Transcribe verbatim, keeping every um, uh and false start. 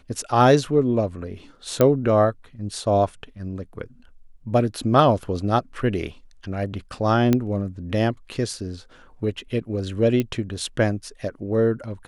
Its eyes were lovely, so dark and soft and liquid. But its mouth was not pretty, and I declined one of the damp kisses which it was ready to dispense at word of